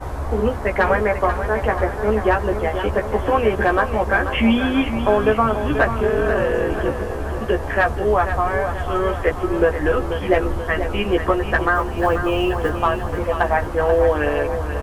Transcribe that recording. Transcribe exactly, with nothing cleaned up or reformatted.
Pour nous, c'était quand même important que la personne garde le cachet. Fait que pour ça, on est vraiment contents. Puis, on l'a vendu parce que euh, y a beaucoup de travaux à faire sur cet immeuble-là. Puis, la municipalité n'est pas nécessairement moyen de faire des réparations euh,